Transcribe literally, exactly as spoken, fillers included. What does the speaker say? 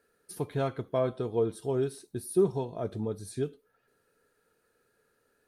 Verkehr gebaute Rolls-Royce ist so hochautomatisiert,